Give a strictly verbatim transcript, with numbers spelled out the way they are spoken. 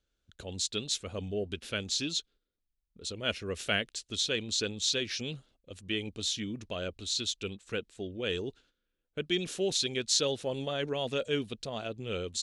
Constance for her morbid fancies. As a matter of fact, the same sensation of being pursued by a persistent, fretful whale had been forcing itself on my rather overtired nerves